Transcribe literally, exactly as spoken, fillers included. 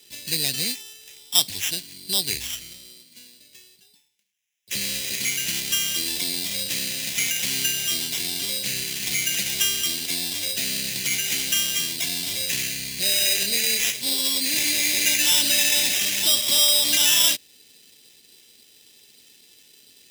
Δηλαδή, άκουσε να δεις.